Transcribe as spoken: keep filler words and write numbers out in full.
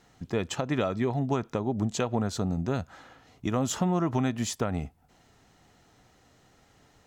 그때 차디 라디오 홍보했다고 문자 보냈었는데 이런 선물을 보내주시다니